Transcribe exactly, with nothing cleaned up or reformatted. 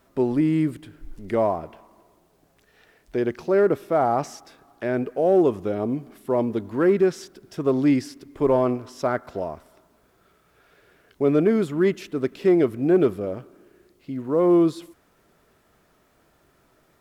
believed God. They declared a fast, and all of them, from the greatest to the least, put on sackcloth. When the news reached the king of Nineveh, he rose